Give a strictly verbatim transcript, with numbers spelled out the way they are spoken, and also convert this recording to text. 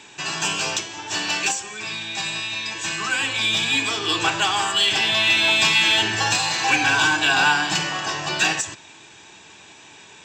Sweet dream, my darling, when I die, that's